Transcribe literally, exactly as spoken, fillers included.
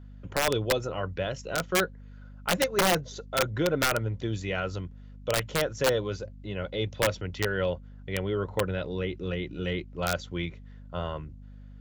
It probably wasn't our best effort. I think we had a good amount of enthusiasm, but I can't say it was, you know, A-plus material. Again, we were recording that late, late, late last week. Um,